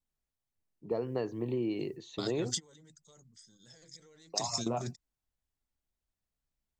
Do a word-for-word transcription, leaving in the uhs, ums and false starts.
جالنا زميلي بعد كان الصينية. في وليمه كارب في الاخر، وليمه اه لا، السليبرتي.